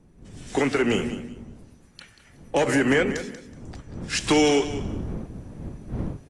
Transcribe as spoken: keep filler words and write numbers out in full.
contra mim. Obviamente, estou